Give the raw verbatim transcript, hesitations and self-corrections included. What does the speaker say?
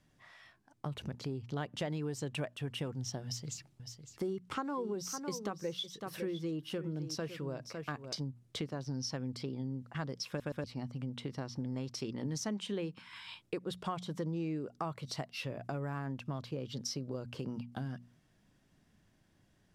Ultimately, like Jenny, was a Director of Children's Services. The panel the was panel established, was established through the Children and Social Work Social Act Work. in two thousand seventeen and had its first voting, I think, in two thousand eighteen. And essentially, it was part of the new architecture around multi-agency working uh,